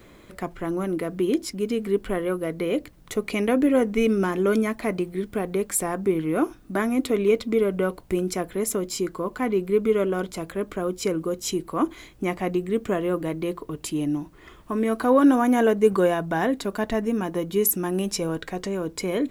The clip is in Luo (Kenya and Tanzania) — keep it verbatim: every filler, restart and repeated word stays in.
nyaka prang'wen gabich gi digri prariyo gadek to kendo biro dhi malo nyaka digri pradek saa abiriyo, bang'e to liet biro dok piny chakre saa ochiko ka digri biro lor chakre prauchiel gochiko nyaka digri prariyo gadek otieno. Omiyo kawuono wanyalo dhi goyo abal to kata dhi madho juis mang'ich e ot kata e otel.